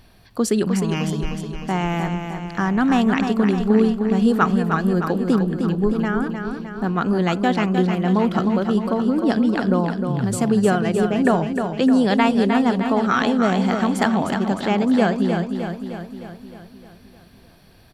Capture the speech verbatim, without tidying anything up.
cô sử dụng hàng ngày và à, nó mang lại cho cô niềm vui, và hy vọng là mọi người cũng tìm niềm vui với nó. Và mọi người lại cho rằng điều này là mâu thuẫn bởi vì cô hướng dẫn đi dọn đồ, mà sao bây giờ lại đi bán đồ? Tuy nhiên ở đây thì nó là một câu hỏi về hệ thống xã hội, thì thật ra đến giờ thì